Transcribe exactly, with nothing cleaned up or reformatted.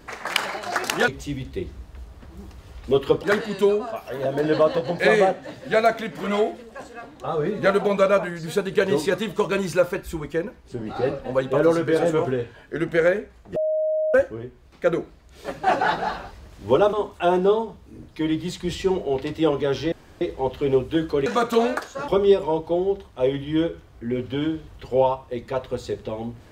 Il y a l'activité. Notre... Il y a le couteau. Ah, il amène le bâton pour me faire battre. Il y a la clé de pruneau. Ah oui. Il y a le bandana du, du syndicat d'initiative qui organise la fête ce week-end. Ce week-end. On va y participer. Et alors le béret me plaît. Et le béret. Oui. Cadeau. Voilà un an que les discussions ont été engagées entre nos deux collègues. La première rencontre a eu lieu le deux, trois et quatre septembre